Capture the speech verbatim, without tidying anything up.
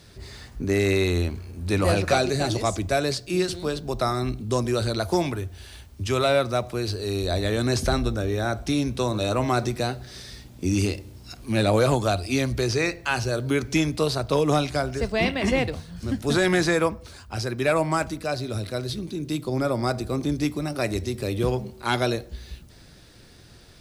de, de los de alcaldes capitales. en sus capitales y después uh-huh. votaban dónde iba a ser la cumbre. Yo la verdad pues eh, allá había un stand donde había tinto, donde había aromática y dije, me la voy a jugar. Y empecé a servir tintos a todos los alcaldes. Se fue de mesero. Me puse de mesero a servir aromáticas y los alcaldes, sí, un tintico, una aromática, un tintico, una galletica. Y yo, hágale.